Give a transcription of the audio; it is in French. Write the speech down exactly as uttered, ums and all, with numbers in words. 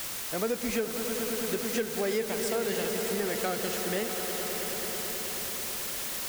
Et moi, depuis que, je, depuis que je le voyais faire ça, j'arrêtais de fumer, mais quand, quand je fumais,